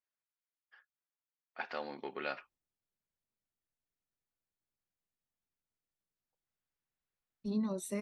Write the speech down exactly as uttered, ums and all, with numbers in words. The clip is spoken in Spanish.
Ha estado muy popular. Y no sé,